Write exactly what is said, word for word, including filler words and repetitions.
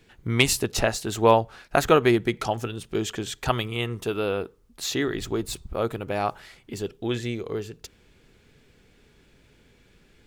missed a test as well. That's got to be a big confidence boost, because coming into the series we'd spoken about, is it Uzi or is it